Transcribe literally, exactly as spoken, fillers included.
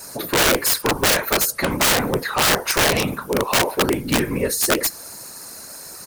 four eggs for breakfast combined with hard training will hopefully give me a six